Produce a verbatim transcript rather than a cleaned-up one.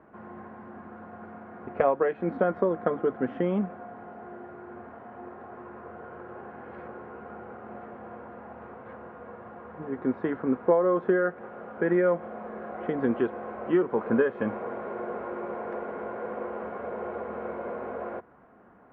The calibration stencil, it comes with machine. As you can see from the photos here, video, machine's in just beautiful condition.